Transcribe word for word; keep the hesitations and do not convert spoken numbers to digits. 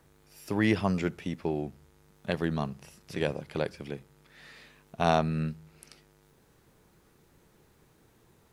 three hundred people every month together collectively. Um,